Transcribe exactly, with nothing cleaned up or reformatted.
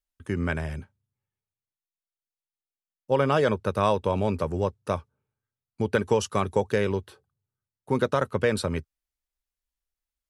kymmeneen. Olen ajanut tätä autoa monta vuotta, mutta en koskaan kokeillut, kuinka tarkka bensamitta